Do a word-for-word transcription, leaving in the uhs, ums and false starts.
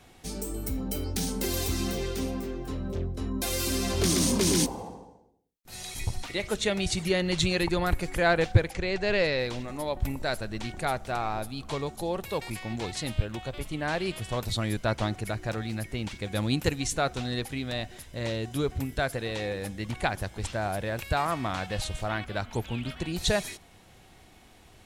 Rieccoci amici di A N G in Radio Marche Creare per Credere, una nuova puntata dedicata a Vicolo Corto, qui con voi sempre Luca Pettinari. Questa volta sono aiutato anche da Carolina Tenti, che abbiamo intervistato nelle prime eh, due puntate re- dedicate a questa realtà, ma adesso farà anche da co-conduttrice.